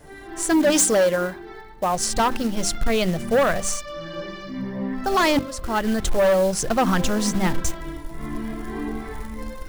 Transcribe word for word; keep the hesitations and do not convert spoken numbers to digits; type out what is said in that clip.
Some days later, while stalking his prey in the forest, the lion was caught in the toils of a hunter's net.